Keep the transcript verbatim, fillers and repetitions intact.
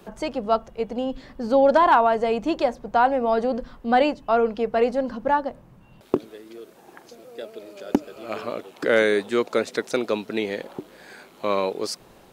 हादसे के वक्त इतनी जोरदार आवाज आई थी कि अस्पताल में मौजूद मरीज और उनके परिजन घबरा गए। जो कंस्ट्रक्शन कंपनी है उस